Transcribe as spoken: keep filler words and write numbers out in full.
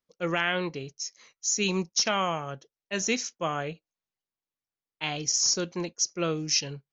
around it seemed charred as if by a sudden explosion.